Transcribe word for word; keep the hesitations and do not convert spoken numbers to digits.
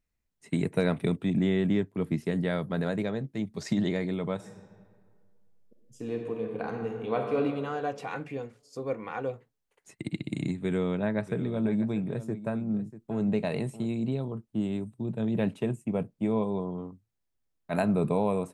Sí, ya está campeón Pri- Liverpool oficial, ya matemáticamente es imposible que alguien lo pase. Ese Liverpool es grande. Igual quedó eliminado de la Champions. Súper malo. Sí, pero nada que hacerle, igual los equipos ingleses están como en decadencia, yo diría, porque puta, mira, el Chelsea partió ganando todo,